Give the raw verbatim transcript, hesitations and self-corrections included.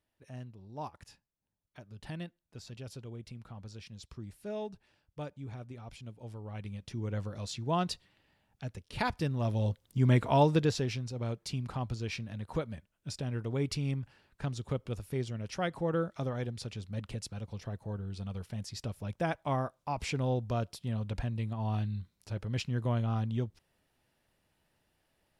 and locked. At Lieutenant, the suggested away team composition is pre-filled, but you have the option of overriding it to whatever else you want. At the captain level, you make all the decisions about team composition and equipment. A standard away team comes equipped with a phaser and a tricorder. Other items such as medkits, medical tricorders, and other fancy stuff like that are optional, but you know, depending on the type of mission you're going on, you'll